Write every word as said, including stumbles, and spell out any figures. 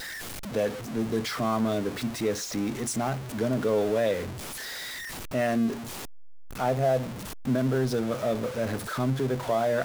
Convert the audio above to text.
that the, the trauma, the P T S D, it's not going to go away. And I've had members of, of that have come through the choir.